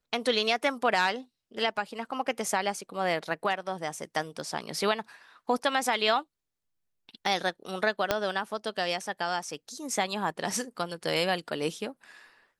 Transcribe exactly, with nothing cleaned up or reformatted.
En tu línea temporal de la página es como que te sale así como de recuerdos de hace tantos años. Y bueno, justo me salió el re- un recuerdo de una foto que había sacado hace quince años atrás, cuando todavía iba al colegio.